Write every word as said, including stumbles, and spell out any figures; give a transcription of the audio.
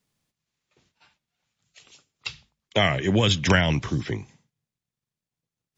Ah, it was drown proofing.